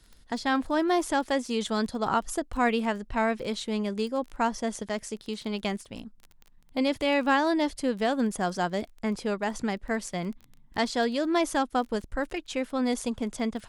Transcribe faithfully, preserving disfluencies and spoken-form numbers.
I shall employ myself as usual until the opposite party have the power of issuing a legal process of execution against me. And if they are vile enough to avail themselves of it, and to arrest my person, I shall yield myself up with perfect cheerfulness and content of